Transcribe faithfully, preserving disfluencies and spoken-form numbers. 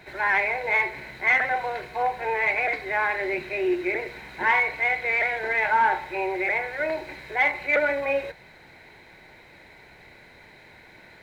flying and animals poking their heads out of the cages, I said to Ezra Hoskins, Ezra, let's you and me